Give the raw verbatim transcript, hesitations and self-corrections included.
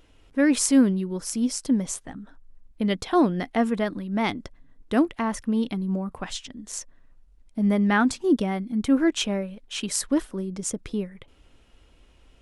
Very soon you will cease to miss them," in a tone that evidently meant, "Don't ask me any more questions." And then mounting again into her chariot, she swiftly disappeared.